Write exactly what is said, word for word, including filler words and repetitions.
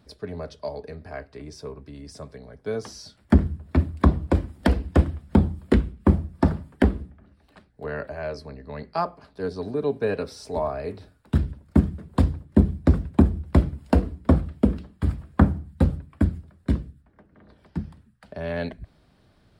It's pretty much all impact-y, so it'll be something like this. Whereas when you're going up, there's a little bit of slide. And